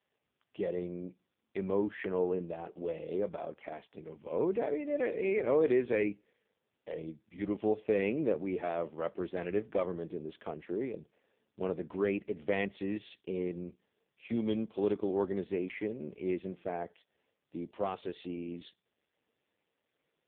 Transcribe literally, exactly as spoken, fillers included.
getting emotional in that way about casting a vote. I mean, it, you know, it is a a beautiful thing that we have representative government in this country, and one of the great advances in human political organization is, in fact, the processes